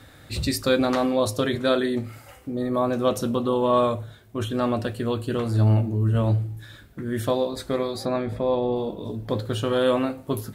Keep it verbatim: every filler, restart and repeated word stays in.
Čisto jedna na nula, z ktorých dali minimálne dvadsať bodov a ušli nám na taký veľký rozdiel, no, bohužiaľ. Vyfalo, skoro sa nám vyfalo podkošové, pod,